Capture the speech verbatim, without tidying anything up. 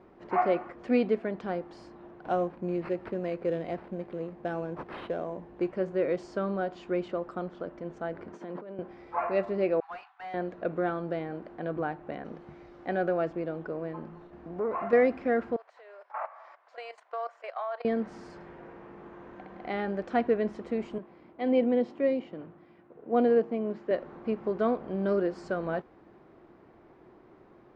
to take three different types of music to make it an ethnically balanced show, because there is so much racial conflict inside San Quentin. We have to take a white band, a brown band, and a black band, and otherwise we don't go in. We're very careful to please both the audience and the type of institution and the administration. One of the things that people don't notice so much